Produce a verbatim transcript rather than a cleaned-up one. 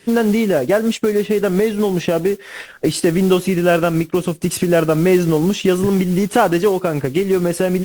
değil ha. Gelmiş böyle şeyden mezun olmuş abi. İşte Windows yedilerden, Microsoft X P'lerden mezun olmuş. Yazılım bildiği sadece o kanka. Geliyor mesela